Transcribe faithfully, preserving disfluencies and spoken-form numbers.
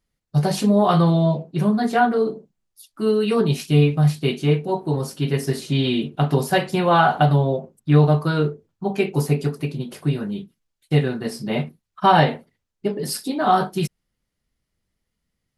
私も、あの、いろんなジャンル聞くようにしていまして、J-ジェイポップ も好きですし、あと最近は、あの、洋楽も結構積極的に聞くようにしてるんですね。はい。やっぱり好きなアーティスト